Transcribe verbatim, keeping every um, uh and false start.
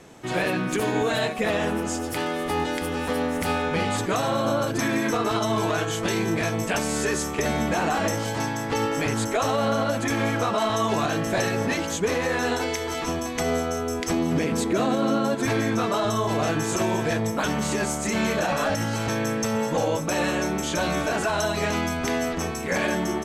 Wenn du erkennst, mit Gott über Mauern springen, das ist kinderleicht. Mit Gott über Mauern fällt nicht schwer. Mit Gott über Mauern, so wird manches Ziel erreicht. Wo Menschen versagen, können